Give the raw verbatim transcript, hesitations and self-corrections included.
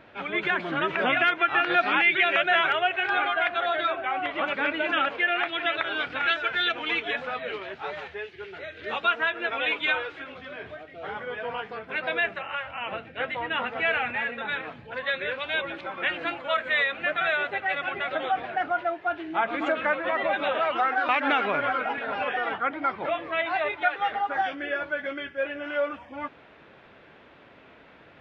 સરદાર પટેલ ને ભૂલી ગયા તમે સાવરકરને મોટા કરો છો ગાંધીજીના હત્યારાને મોટા કરો છો સરદાર પટેલ ને ભૂલી ગયા બાબા સાહેબ ને ભૂલી ગયા અને તમે ગાંધીજીના હત્યારાને તમે અને જે અંગ્રેજોને પેન્શન ખોર છે એમને તમે હત્યારા મોટા કરો છો આ ટી-શર્ટ કાઢી નાખો કાઢી નાખો કાઢી નાખો ગમે આપે ગમે પહેરીને લેવાનું